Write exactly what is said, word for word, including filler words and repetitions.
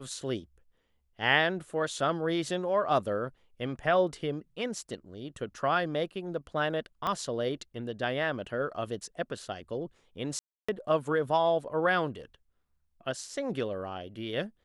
of sleep, and for some reason or other impelled him instantly to try making the planet oscillate in the diameter of its epicycle instead of revolve around it. A singular idea,